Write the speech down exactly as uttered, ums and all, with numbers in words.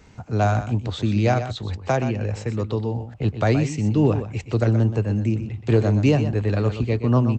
La imposibilidad presupuestaria de hacerlo todo el país, sin duda, es totalmente atendible, pero también desde la lógica económica